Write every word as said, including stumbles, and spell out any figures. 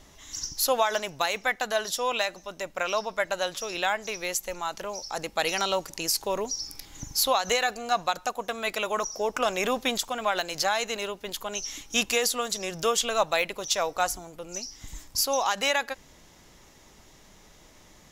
So వాళ్ళని భయపెట్టదలుచో లేకపోతే ప్రలోభ పెట్టదలుచో ఇలాంటివి వేస్తే మాత్రం అది పరిగణలోకి తీసుకోరు. సో అదే రకంగా భర్త కుటుంబీకులు కూడా కోర్టులో నిరూపించుకొని వాళ్ళ నిజాయితీ నిరూపించుకొని ఈ కేసులోంచి నిర్దోషులుగా బయటకు వచ్చే అవకాశం ఉంటుంది. సో అదే రకంగా